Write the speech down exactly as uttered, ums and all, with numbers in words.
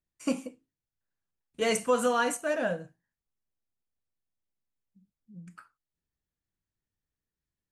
E a esposa lá esperando.